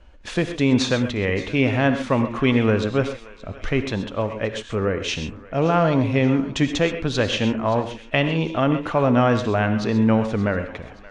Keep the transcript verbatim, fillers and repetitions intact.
fifteen seventy-eight, he had from Queen Elizabeth a patent of exploration, allowing him to take possession of any uncolonized lands in North America.